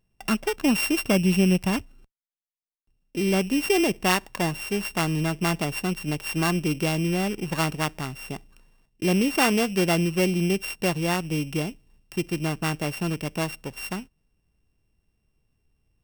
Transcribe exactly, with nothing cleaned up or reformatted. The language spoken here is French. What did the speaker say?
En quoi consiste la deuxième étape? La deuxième étape consiste en une augmentation du maximum des gains annuels ouvrant droit à pension. La mise en œuvre de la nouvelle limite supérieure des gains, qui est une augmentation de quatorze pour cent,